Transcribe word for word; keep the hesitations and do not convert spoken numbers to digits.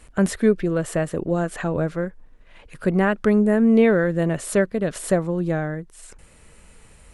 Unscrupulous as it was, however, it could not bring them nearer than a circuit of several yards.